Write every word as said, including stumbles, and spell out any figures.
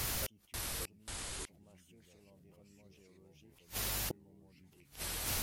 L'information sur l'environnement géologique à un moment du déclin.